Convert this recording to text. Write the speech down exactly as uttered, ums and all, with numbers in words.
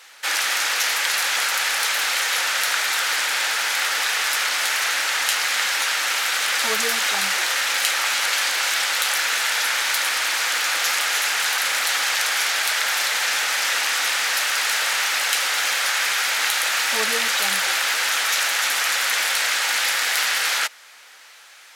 Audio Jungle. Audio Jungle.